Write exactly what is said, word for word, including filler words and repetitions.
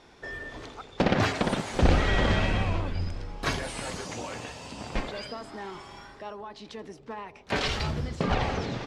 Just us now. Gotta watch each other's back.